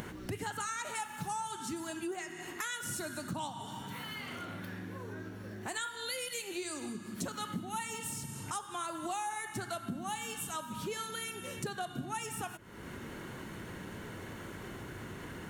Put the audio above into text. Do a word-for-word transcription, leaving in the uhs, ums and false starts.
Because I have called you and you have answered the call. And I'm leading you to the place of my word, to the place of healing, to the place of...